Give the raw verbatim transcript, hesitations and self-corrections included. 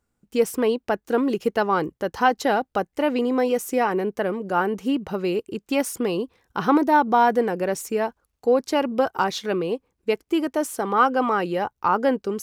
इत्यस्मै पत्रं लिखितवान् तथा च पत्रविनिमयस्य अनन्तरं गान्धी भवे इत्यस्मै अहमदाबाद नगरस्य कोचरब आश्रमे व्यक्तिगत समागमाय आगन्तुं